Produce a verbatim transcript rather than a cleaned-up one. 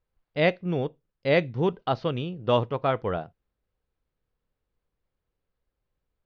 এক নোট এক ভোট আঁচনি দহ টকাৰ পৰা